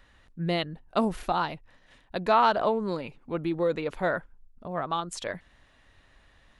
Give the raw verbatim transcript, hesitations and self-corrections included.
Men, oh fie! A god only would be worthy of her, or a monster.